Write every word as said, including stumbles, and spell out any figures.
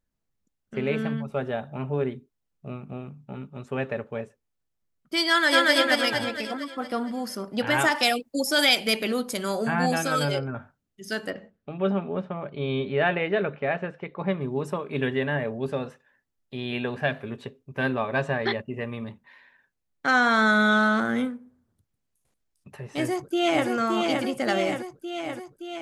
Si le dicen Mm, buzo allá, un hoodie, un, un, un, un suéter, pues. sí, no, no, yo No, no, yo entendí, pero me quedé como, ¿por qué un buzo? Yo pensaba Ah, que era un buzo de, de peluche, no un ah, no, buzo no, no, no, de, no. de suéter. Un buzo, un buzo. Y, y dale, ella lo que hace es que coge mi buzo y lo llena de buzos y lo usa de peluche. Entonces lo abraza y así se mime. Ay, Entonces, ese es ese es tierno y tierno, triste a la vez. ese es tierno.